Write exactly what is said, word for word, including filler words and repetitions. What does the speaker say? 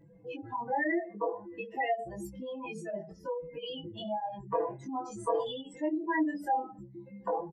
it covers because the skin is uh, so big and too much space. Trying to find some